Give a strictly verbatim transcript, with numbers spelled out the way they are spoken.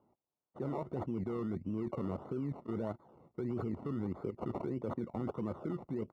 Sie haben auch das Modell mit null Komma fünf oder wenn Sie schon fünfundvierzig sind, das mit eins Komma fünf wird